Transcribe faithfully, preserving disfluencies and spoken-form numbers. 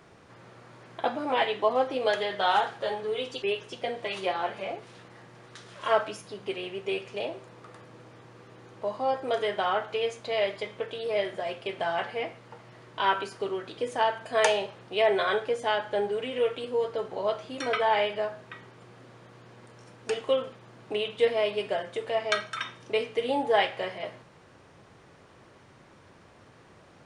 अब हमारी बहुत ही मज़ेदार तंदूरी बेक चिकन तैयार है। आप इसकी ग्रेवी देख लें, बहुत मज़ेदार टेस्ट है, चटपटी है, जायकेदार है। आप इसको रोटी के साथ खाएं या नान के साथ, तंदूरी रोटी हो तो बहुत ही मज़ा आएगा। बिल्कुल मीट जो है ये गल चुका है, बेहतरीन जायका है।